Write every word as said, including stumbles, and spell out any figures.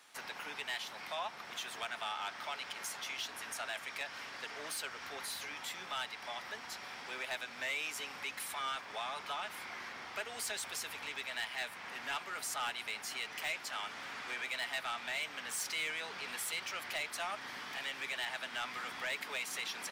At the Kruger National Park, which is one of our iconic institutions in South Africa that also reports through to my department, where we have amazing big five wildlife, but also specifically we're going to have a number of side events here in Cape Town, where we're going to have our main ministerial in the centre of Cape Town, and then we're going to have a number of breakaway sessions